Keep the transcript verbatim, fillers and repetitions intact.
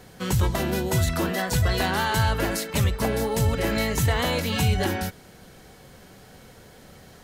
Busco las palabras que me curen esta herida.